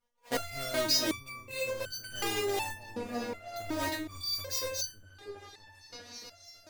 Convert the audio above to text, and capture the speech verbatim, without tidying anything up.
Success.